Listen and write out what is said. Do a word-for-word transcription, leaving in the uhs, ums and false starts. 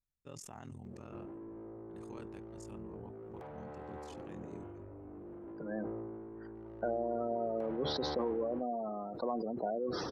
قص عنهم بقى، عن اخواتك مثلا وابوك وانت دلوقتي شغالين ايه وكده. تمام. آه بص يا اسطى، هو انا طبعا زي ما انت عارف